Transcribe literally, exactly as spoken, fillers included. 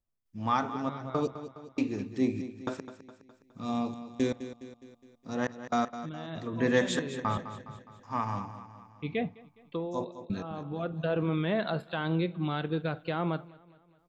मार्ग मतलब दिग दिग मतलब डायरेक्शन। हाँ हाँ हाँ ठीक है। तो बौद्ध धर्म में अष्टांगिक मार्ग का क्या मतलब